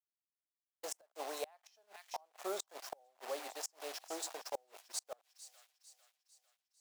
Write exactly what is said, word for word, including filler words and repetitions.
is that the reaction on cruise control, the way you disengage cruise control, is you start, start, start, start, start.